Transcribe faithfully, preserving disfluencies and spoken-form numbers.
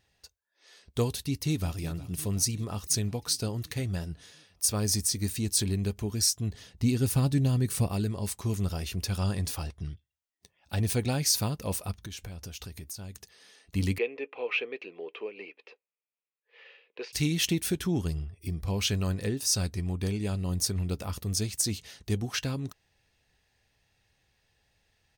Dort die T-Varianten von sieben achtzehn Boxster und Cayman, zweisitzige Vierzylinder-Puristen, die ihre Fahrdynamik vor allem auf kurvenreichem Terrain entfalten. Eine Vergleichsfahrt auf abgesperrter Strecke zeigt, die Legende Porsche Mittelmotor lebt. Das T steht für Touring, im Porsche neun elf seit dem Modelljahr neunzehnhundertachtundsechzig der Buchstaben